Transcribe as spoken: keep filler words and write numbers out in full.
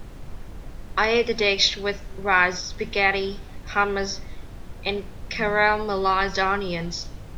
I ate the dish with rice, spaghetti, hummus, and caramelized onions.